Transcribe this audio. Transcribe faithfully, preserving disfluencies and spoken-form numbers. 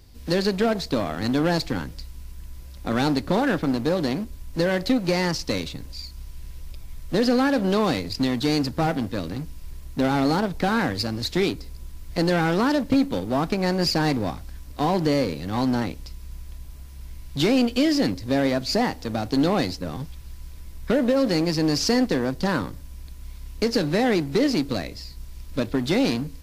There's a drugstore and a restaurant. Around the corner from the building, there are two gas stations. There's a lot of noise near Jane's apartment building. There are a lot of cars on the street. And there are a lot of people walking on the sidewalk all day and all night. Jane isn't very upset about the noise, though. Her building is in the center of town. It's a very busy place, but for Jane,